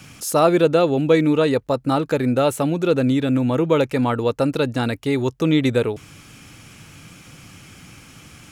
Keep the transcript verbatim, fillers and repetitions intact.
ಸಾವಿರದ ಒಂಬೈನೂರ ಎಪ್ಪತ್ನಾಲ್ಕರಿಂದ ಸಮುದ್ರದ ನೀರನ್ನು ಮರುಬಳಕೆ ಮಾಡುವ ತಂತ್ರಜ್ಞಾನಕ್ಕೆ ಒತ್ತು ನೀಡಿದರು.